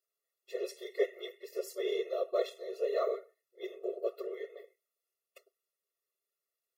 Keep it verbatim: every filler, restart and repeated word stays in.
Через кілька днів після своєї необачної заяви він був отруєний.